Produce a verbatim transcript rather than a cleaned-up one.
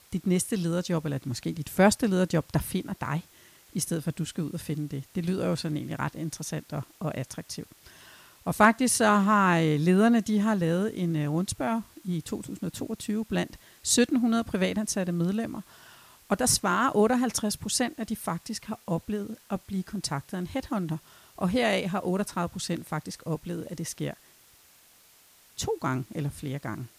dit næste lederjob, eller måske dit første lederjob, der finder dig, i stedet for at du skal ud og finde det. Det lyder jo sådan egentlig ret interessant og, og attraktivt. Og faktisk så har lederne, de har lavet en rundspørg i to tusind og toogtyve blandt sytten hundrede privatansatte medlemmer. Og der svarer otteoghalvtreds procent, at de faktisk har oplevet at blive kontaktet af en headhunter. Og heraf har otteogtredive procent faktisk oplevet, at det sker to gange eller flere gange.